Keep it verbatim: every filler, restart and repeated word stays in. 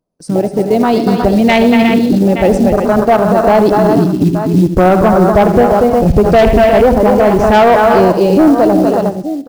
sobre este tema, y, y también ahí me parece importante resaltar y, y, y poder comentarte respecto a estas tareas que han realizado eh, junto a las